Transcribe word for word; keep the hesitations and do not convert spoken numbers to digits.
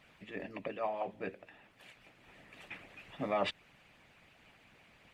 الانقلاب و